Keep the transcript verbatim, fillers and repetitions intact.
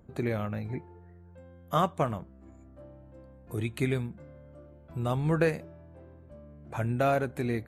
ത്തിലാണെങ്കിൽ ആ പണം ഒരിക്കലും നമ്മുടെ ഭണ്ഡാരത്തിലേക്ക്